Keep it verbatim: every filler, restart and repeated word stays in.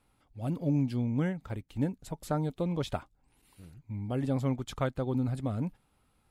완옹중을 가리키는 석상이었던 것이다. 음. 음, 만리장성을 구축하였다고는 하지만